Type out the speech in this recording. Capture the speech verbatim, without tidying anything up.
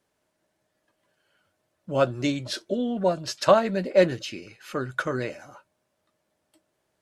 One needs all one's time and energy for a career.